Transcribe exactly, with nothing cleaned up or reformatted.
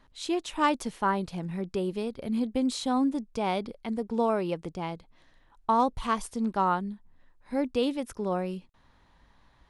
She had tried to find him, her David, and had been shown the dead and the glory of the dead, all past and gone, her David's glory.